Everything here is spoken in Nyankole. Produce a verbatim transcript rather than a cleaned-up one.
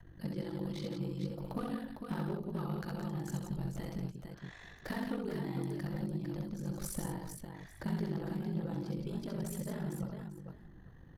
kagira ngu nshemereire kukora ahabw'okuba wakabanza kuba tari kandi obw'anaanye nkaba ninyenda kuza kusaara kandi n'abandi bange baingi abasiraamu